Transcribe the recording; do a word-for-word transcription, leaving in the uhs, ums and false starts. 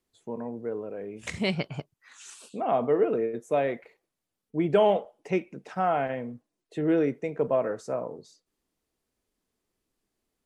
vulnerability. No, but really, it's like we don't take the time to really think about ourselves.